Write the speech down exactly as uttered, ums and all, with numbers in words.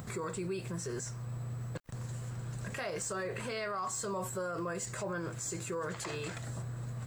purity weaknesses. Okay, so here are some of the most common security